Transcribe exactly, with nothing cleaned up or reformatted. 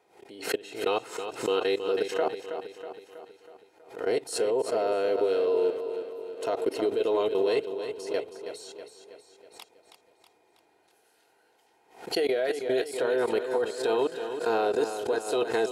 be finishing off my leather strap. Alright, so I will talk with you a bit along the way. Yep. Okay guys, I'm going to get started on my coarse stone. Uh, this whetstone has